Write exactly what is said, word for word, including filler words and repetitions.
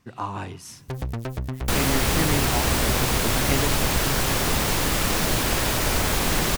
your eyes, and your hearing also. Okay,